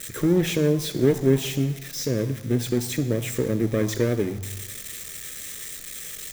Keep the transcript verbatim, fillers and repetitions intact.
The cool assurance with which she said this was too much for Underby's gravity.